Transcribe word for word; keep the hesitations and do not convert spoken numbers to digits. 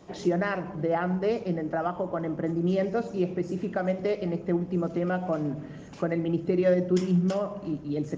accionar de ANDE en el trabajo con emprendimientos y específicamente en este último tema con, con el Ministerio de Turismo y, y el sector.